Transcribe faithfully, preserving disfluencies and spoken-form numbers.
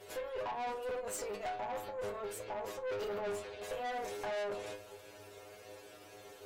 fully all needing this to be all four books, all four tables, and uh,